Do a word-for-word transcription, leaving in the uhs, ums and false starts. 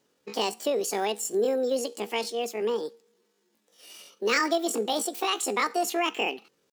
podcast too, so it's new music to fresh ears for me. Now I'll give you some basic facts about this record.